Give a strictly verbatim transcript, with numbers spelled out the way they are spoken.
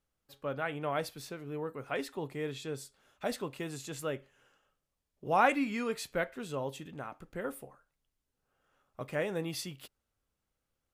But now, you know, I specifically work with high school kids. It's just high school kids. It's just like, why do you expect results you did not prepare for? Okay, and then you see